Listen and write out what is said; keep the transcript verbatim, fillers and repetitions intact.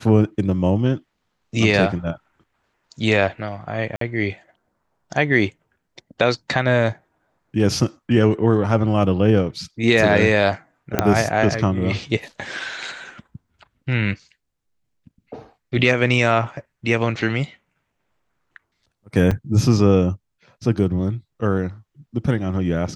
for in the moment, yeah, I'm taking that. Yeah, no, I, I agree. I agree. That was kind of yes, yeah, so, yeah. We're having a lot of layups. Yeah, today. yeah. No, this, I, this I agree. Yeah. Hmm. Do you have any? Uh, do you have one for me? Okay, this is a it's a good one, or depending on who you ask.